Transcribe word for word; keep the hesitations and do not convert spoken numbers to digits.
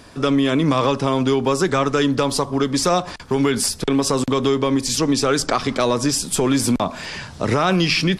ადამიანი მაღალ თანამდებობაზე გარდა იმ დამსახურებისა, რომელიც თელმა საზოგადოებამ იცის, რომ ის არის კახი კალაძის ცოლის ძმა. რა ნიშნით